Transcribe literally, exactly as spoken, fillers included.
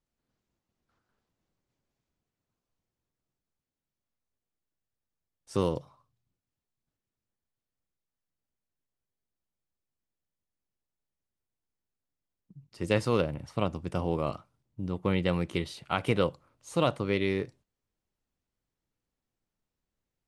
そう。絶対そうだよね。空飛べた方がどこにでも行けるし。あ、けど、空飛べる